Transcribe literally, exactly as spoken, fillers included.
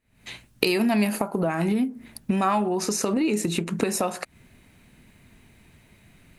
Eu, na minha faculdade, mal ouço sobre isso. Tipo, o pessoal fica